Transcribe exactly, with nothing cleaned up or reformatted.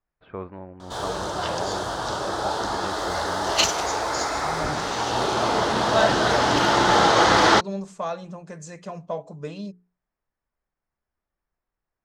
Os shows não não estão Todo mundo fala, então quer dizer que é um palco bem